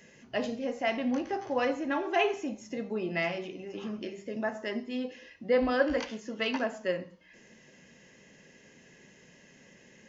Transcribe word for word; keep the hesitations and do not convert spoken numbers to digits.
a gente recebe muita coisa e não vem se distribuir, né? Eles, eles têm bastante demanda, que isso vem bastante.